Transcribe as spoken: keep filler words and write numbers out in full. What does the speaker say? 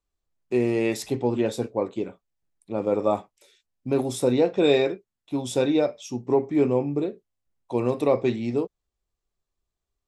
Eh, es que podría ser cualquiera, la verdad. Me gustaría creer que usaría su propio nombre con otro apellido